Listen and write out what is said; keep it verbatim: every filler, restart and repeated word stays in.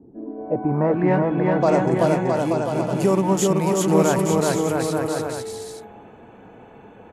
Επιμέλεια, Γιώργος Μητσουράκης.